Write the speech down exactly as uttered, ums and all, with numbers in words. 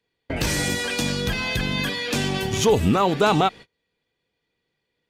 Jornal da Ma...